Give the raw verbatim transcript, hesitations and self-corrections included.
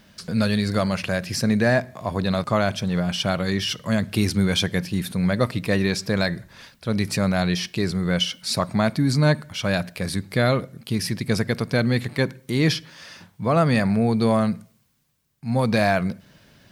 nagyon izgalmas lehet, hiszen ide, ahogyan a karácsonyi vásárra is, olyan kézműveseket hívtunk meg, akik egyrészt tényleg tradicionális kézműves szakmát űznek, a saját kezükkel készítik ezeket a termékeket, és valamilyen módon modern